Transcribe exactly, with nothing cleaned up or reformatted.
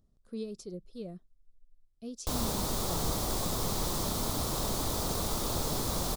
Created appear. eighteen ninety-five.